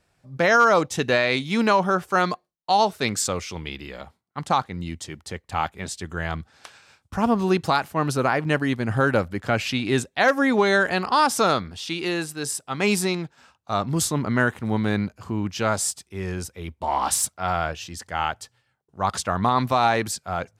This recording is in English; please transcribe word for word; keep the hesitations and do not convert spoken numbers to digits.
Barrow today, you know her from all things social media. I'm talking YouTube, TikTok, Instagram, probably platforms that I've never even heard of because she is everywhere and awesome. She is this amazing uh, Muslim American woman who just is a boss. Uh, she's got Rockstar Mom vibes. Uh,